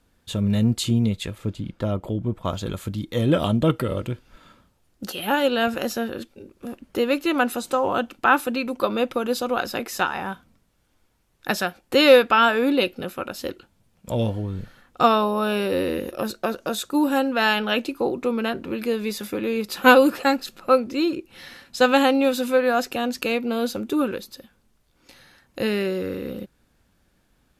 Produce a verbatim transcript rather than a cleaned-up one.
som en anden teenager, fordi der er gruppepres, eller fordi alle andre gør det. Ja, eller altså, det er vigtigt, at man forstår, at bare fordi du går med på det, så er du altså ikke sejrer. Altså, det er jo bare ødelæggende for dig selv. Overhovedet. Og, øh, og, og, og skulle han være en rigtig god dominant, hvilket vi selvfølgelig tager udgangspunkt i, så vil han jo selvfølgelig også gerne skabe noget, som du har lyst til. Øh,